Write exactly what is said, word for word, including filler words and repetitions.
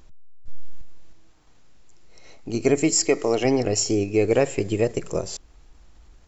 географическое положение россии география девятый класс